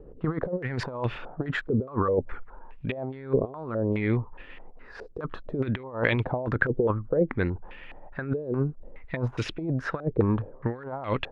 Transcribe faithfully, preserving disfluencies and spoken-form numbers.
He recovered himself, reached the bell rope. Damn you, I'll learn you. He stepped to the door and called a couple of brakemen, and then, as the speed slackened, roared out,